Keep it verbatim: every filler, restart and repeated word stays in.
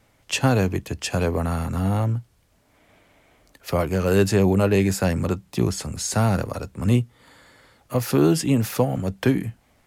charavita charavananam. Folk er rede til at underlægge sig i mrityu samsara varatmani og fødes i en form og dø